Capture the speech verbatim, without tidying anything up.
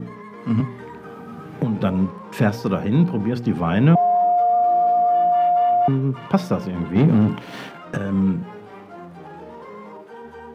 Mhm. Und dann fährst du dahin, probierst die Weine, passt das irgendwie. Und ähm,